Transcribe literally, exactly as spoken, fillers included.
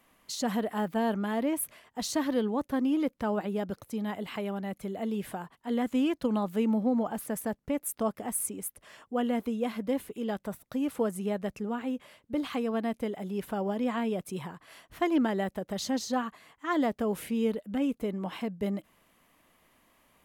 شهر آذار مارس الشهر الوطني للتوعية باقتناء الحيوانات الأليفة الذي تنظمه مؤسسة بيت ستوك أسيست، والذي يهدف إلى تثقيف وزيادة الوعي بالحيوانات الأليفة ورعايتها. فلما لا تتشجع على توفير بيت محب